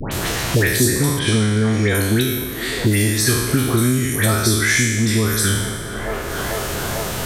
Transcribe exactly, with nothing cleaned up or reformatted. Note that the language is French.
Elle se porte sur une langue bleue et est surtout connue grâce aux chutes du Boitou.